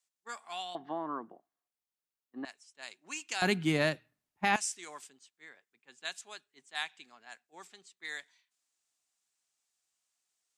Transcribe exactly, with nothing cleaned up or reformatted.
We're all vulnerable in that state. We got to get past the orphan spirit because that's what it's acting on, that orphan spirit.